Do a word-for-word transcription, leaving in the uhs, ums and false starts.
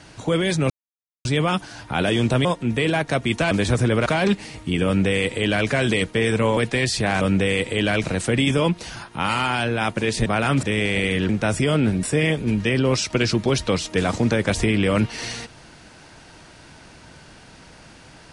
jueves nos lleva al ayuntamiento de la capital, donde se celebra el y donde el alcalde Pedro Huetes, donde el al referido a la presentación de la presentación de los presupuestos de la Junta de Castilla y León